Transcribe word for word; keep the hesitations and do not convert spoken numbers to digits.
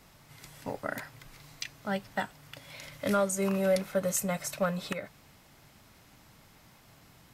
four, like that. And I'll zoom you in for this next one here.